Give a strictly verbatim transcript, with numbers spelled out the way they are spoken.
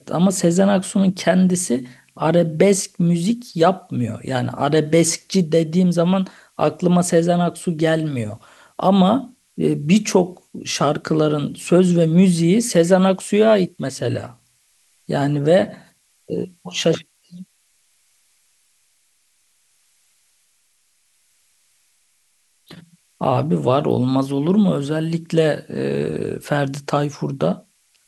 ama Sezen Aksu'nun kendisi arabesk müzik yapmıyor. Yani arabeskçi dediğim zaman aklıma Sezen Aksu gelmiyor. Ama e, birçok şarkıların söz ve müziği Sezen Aksu'ya ait mesela. Yani ve e, bu şaş- abi var olmaz olur mu? Özellikle e, Ferdi Tayfur'da.